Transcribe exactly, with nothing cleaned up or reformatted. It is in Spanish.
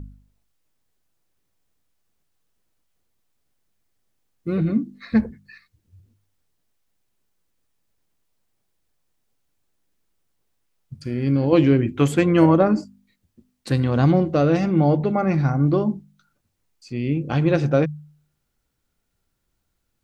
Ujú. Sí, no, yo he visto señoras, señoras montadas en moto manejando. Sí, ay, mira, se está